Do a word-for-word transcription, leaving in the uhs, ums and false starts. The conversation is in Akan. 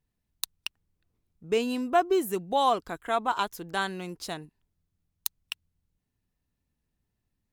Benyimba bi dze bɔɔl kakraba ato dan no nkyɛn.